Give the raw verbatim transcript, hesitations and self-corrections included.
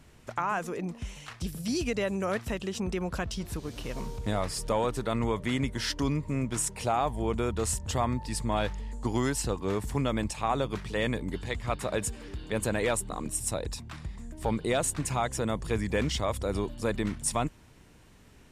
also in die Wiege der neuzeitlichen Demokratie zurückkehren. Ja, es dauerte dann nur wenige Stunden, bis klar wurde, dass Trump diesmal größere, fundamentalere Pläne im Gepäck hatte als während seiner ersten Amtszeit. Vom ersten Tag seiner Präsidentschaft, also seit dem zwanzigsten